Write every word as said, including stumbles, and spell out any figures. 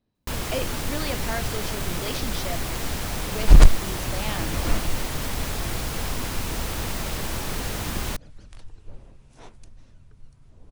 It's really a parasocial relationship with these fans.